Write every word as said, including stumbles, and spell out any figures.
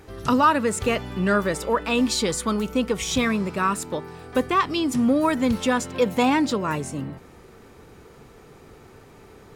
A lot of us get nervous or anxious when we think of sharing the gospel, but that means more than just evangelizing.